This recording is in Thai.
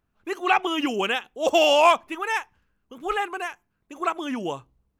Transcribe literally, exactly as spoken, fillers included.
นี่กูรับมืออยู่เนี่ยโอ้โหจริงปะเนี่ยมึงพูดเล่นปะเนี่ยนี่กูรับมืออยู่